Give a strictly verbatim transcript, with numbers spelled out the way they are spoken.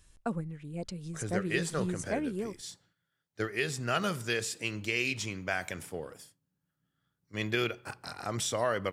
Oh, Henrietta, he's very ill. Because there is no competitive piece. There is none of this engaging back and forth. I mean, dude, I, I'm sorry, but